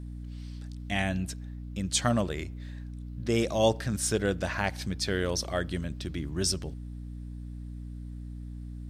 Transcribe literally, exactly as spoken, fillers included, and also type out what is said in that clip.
and internally, they all considered the hacked materials argument to be risible.